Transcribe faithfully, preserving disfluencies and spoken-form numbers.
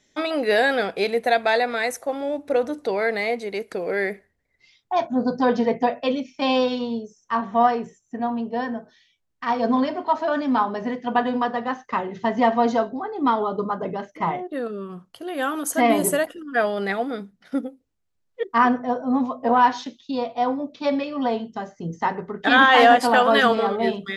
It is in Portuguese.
não me engano, ele trabalha mais como produtor, né? Diretor. É, produtor, diretor, ele fez a voz, se não me engano. Ah, eu não lembro qual foi o animal, mas ele trabalhou em Madagascar. Ele fazia a voz de algum animal lá do Madagascar. Sério? Que legal, não sabia. Sério. Será que não é o Nelman? Ah, eu, eu não vou- eu acho que é, é um que é meio lento, assim, sabe? Porque ele Ah, eu faz acho que aquela é o voz meio Nelman mesmo. lenta.